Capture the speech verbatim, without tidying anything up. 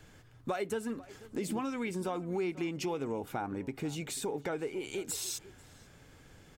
But it doesn't... It's one of the reasons I weirdly enjoy the royal family, because you sort of go that it's...